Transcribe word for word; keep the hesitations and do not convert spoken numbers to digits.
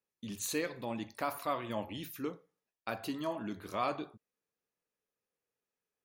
Il sert dans les Kaffrarian Rifles, atteignant le grade